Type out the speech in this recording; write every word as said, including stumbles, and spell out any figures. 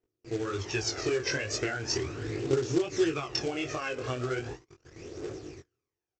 for is just clear transparency. There's roughly about twenty-five hundred